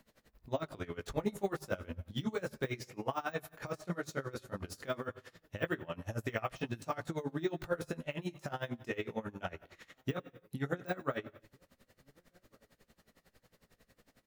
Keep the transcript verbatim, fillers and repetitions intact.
Luckily, with twenty-four seven U S-based live customer service from Discover, everyone has the option to talk to a real person anytime, day or night. Yep, you heard that right.